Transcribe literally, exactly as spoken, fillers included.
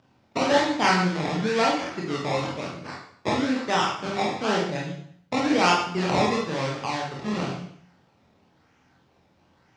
Alongside a man who likes to do multiple, and who's got the right person, and the out to get all the doors all the time.